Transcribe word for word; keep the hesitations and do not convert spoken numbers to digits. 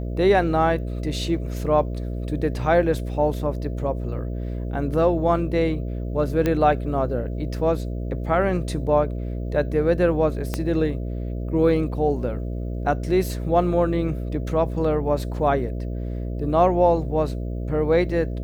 Day and night the ship throbbed to the tireless pulse of the propeller, and though one day was very like another, it was apparent to Buck that the weather was steadily growing colder. At least one morning the propeller was quiet. The narwhal was pervaded